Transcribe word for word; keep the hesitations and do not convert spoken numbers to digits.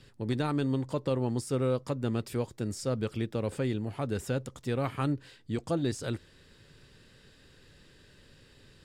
وبدعم من قطر ومصر قدمت في وقت سابق لطرفي المحادثات اقتراحا يقلص